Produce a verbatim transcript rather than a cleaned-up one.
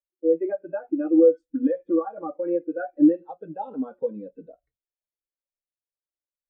pointing at the duck. In other words, left to right, am I pointing at the duck? And then up and down, am I pointing at the duck?